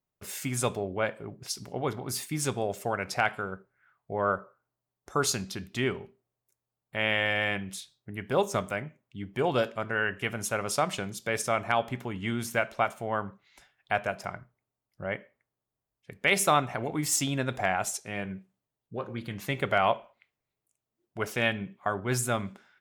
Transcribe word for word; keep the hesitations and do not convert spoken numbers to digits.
feasible way, what was, what was feasible for an attacker or person to do. And when you build something, you build it under a given set of assumptions based on how people use that platform at that time, right? So based on what we've seen in the past and what we can think about within our wisdom